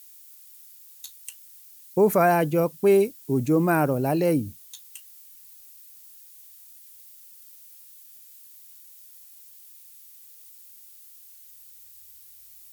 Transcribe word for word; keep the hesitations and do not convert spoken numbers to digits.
Ó farajọ pé òjò máa rọ̀ lálẹ́ yìí.